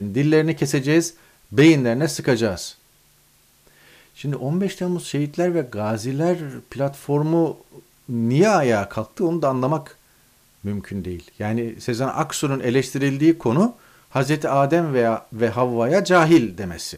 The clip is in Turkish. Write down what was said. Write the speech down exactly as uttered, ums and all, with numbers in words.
Dillerini keseceğiz, beyinlerine sıkacağız. Şimdi on beş Temmuz Şehitler ve Gaziler platformu niye ayağa kalktı onu da anlamak mümkün değil. Yani Sezen Aksu'nun eleştirildiği konu Hazreti Adem veya ve Havva'ya cahil demesi.